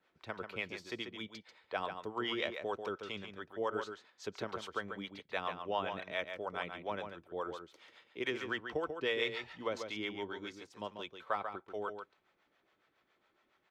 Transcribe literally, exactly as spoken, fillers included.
September Kansas City wheat down three at four thirteen and three quarters. September spring wheat down one at four ninety-one and three quarters. It is report day. U S D A will release its monthly crop report.